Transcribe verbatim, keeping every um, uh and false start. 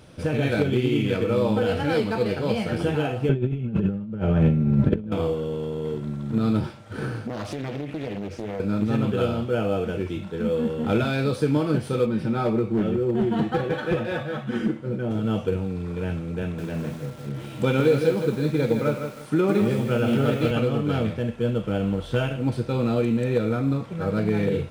Saca el Violín, bro. Leonardo DiCaprio también. Saca el Violín, te lo nombraba en... No, no, no. No, hacía una crítica y me decía... No, no, no te lo nombraba Brad Pitt, pero... Hablaba de doce monos y solo mencionaba a Bruce Willis. No, no, pero un gran, gran, gran actor. Bueno, Leo, sabemos que tenés que ir a comprar flores. Voy a comprar las flores para Norma, me están esperando para almorzar. Hemos estado una hora y media hablando, la verdad que...